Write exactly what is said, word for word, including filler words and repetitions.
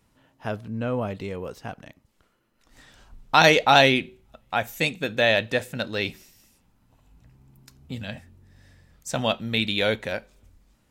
have no idea what's happening. I I I think that they are definitely, you know, somewhat mediocre